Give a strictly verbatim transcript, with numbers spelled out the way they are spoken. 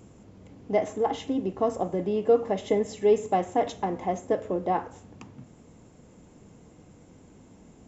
that's largely because of the legal questions raised by such untested products